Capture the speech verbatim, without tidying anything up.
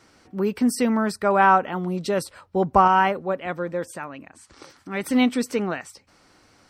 We consumers go out and we just will buy whatever they're selling us. All right, it's an interesting list.